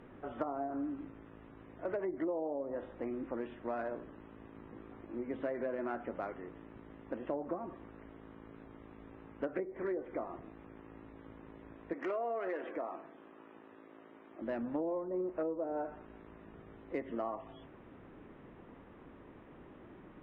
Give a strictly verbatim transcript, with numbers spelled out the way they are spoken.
Zion, a very glorious thing for Israel. We can say very much about it, but it's all gone. The victory is gone. The glory is gone. And they're mourning over its loss.